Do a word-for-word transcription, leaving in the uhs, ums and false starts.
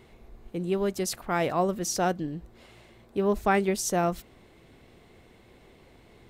and you will just cry all of a sudden. You will find yourself